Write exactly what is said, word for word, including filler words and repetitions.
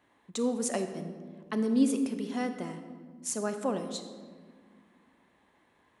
The door was open, and the music could be heard there, so I followed.